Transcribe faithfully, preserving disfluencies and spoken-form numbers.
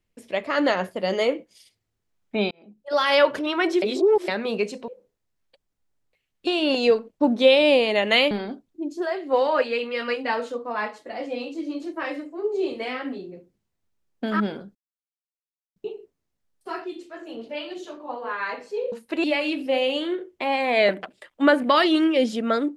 pra Canastra, né? Sim. E lá é o clima de junho, amiga, tipo, e o fogueira, né? Hum. A gente levou, e aí minha mãe dá o chocolate pra gente, a gente faz o fundi, né, amiga? Uhum. Só que, tipo assim, vem o chocolate frio, e aí vem é, umas bolinhas de manteiga.